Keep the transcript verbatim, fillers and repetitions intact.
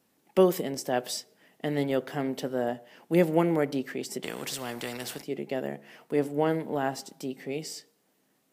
both insteps, and then you'll come to the, we have one more decrease to do, which is why I'm doing this with you together. We have one last decrease,